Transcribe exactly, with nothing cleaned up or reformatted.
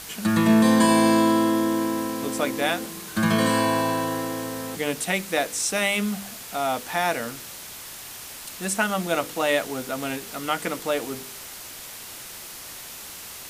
Looks like that. We're going to take that same uh, pattern. This time I'm going to play it with. I'm going to. I'm not going to play it with